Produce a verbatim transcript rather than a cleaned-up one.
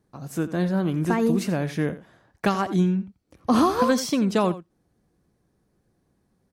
两个字，但是他名字读起来是嘎音。哦，他的姓叫